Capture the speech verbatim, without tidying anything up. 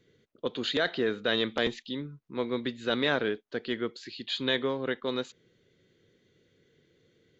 Otóż jakie, zdaniem pańskim, mogą być zamiary takiego psychicznego rekonesansu?